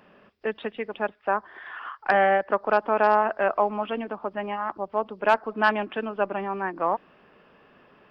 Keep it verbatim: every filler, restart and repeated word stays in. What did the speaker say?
trzeciego czerwca prokuratora o umorzeniu dochodzenia powodu braku znamion czynu zabronionego.